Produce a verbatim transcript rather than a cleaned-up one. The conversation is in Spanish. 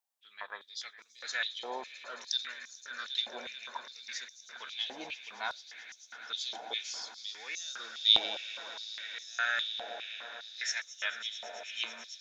pues me regreso a Colombia. O sea, yo ahorita no, no tengo ningún compromiso con nadie ni con nada. Entonces, pues me voy a donde pueda desarrollarme bien